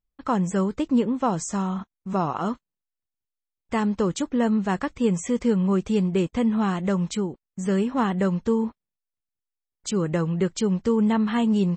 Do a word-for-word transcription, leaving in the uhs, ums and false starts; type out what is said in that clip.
còn dấu tích những vỏ sò, vỏ ốc. Tam tổ Trúc Lâm và các thiền sư thường ngồi thiền để thân hòa đồng trụ, giới hòa đồng tu. Chùa Đồng được trùng tu năm hai nghìn